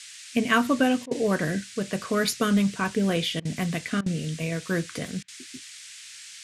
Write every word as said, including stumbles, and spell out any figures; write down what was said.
in alphabetical order with the corresponding population and the commune they are grouped in.